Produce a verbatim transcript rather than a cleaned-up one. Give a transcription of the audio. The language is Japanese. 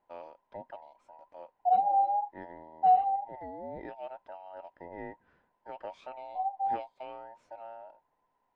とかにされて、うーん、今だとよく昔に対戦する